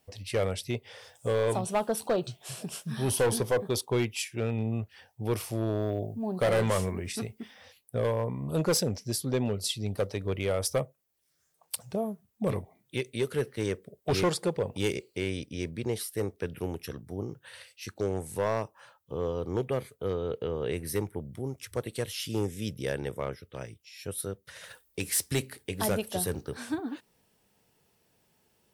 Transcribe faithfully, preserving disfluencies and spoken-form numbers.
Triceană, știi? Sau să facă scoici. Sau să facă scoici în vârful Munte. Caraimanului, știi? Încă sunt destul de mulți și din categoria asta. Da, mă rog. Eu, eu cred că e... Ușor e, scăpăm. E, e, e bine și suntem pe drumul cel bun și cumva uh, nu doar uh, uh, exemplu bun, ci poate chiar și invidia ne va ajuta aici. Și o să explic exact adică. ce se întâmplă.